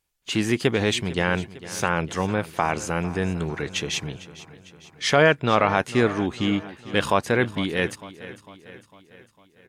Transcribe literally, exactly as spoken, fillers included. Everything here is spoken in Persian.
چیزی که بهش میگن سندروم فرزند نور چشمی. شاید ناراحتی روحی به خاطر بی‌اعتمادی